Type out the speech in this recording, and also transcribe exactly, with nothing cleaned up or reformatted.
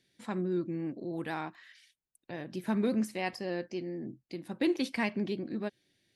Vermögen oder äh, die Vermögenswerte den, den Verbindlichkeiten gegenüber